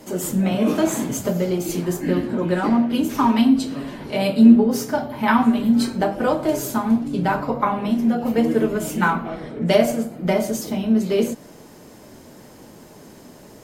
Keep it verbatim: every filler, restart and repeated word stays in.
Essas metas estabelecidas pelo programa, principalmente é, em busca realmente da proteção e da aumento da cobertura vacinal dessas, dessas fêmeas, desses